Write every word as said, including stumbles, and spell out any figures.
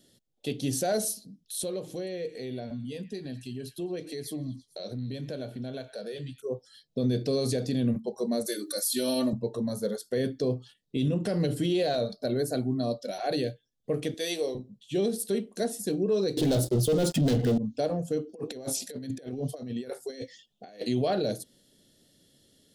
que quizás solo fue el ambiente en el que yo estuve, que es un ambiente a la final académico, donde todos ya tienen un poco más de educación, un poco más de respeto, y nunca me fui a tal vez alguna otra área, porque te digo, yo estoy casi seguro de que las personas que me preguntaron fue porque básicamente algún familiar fue eh, igual a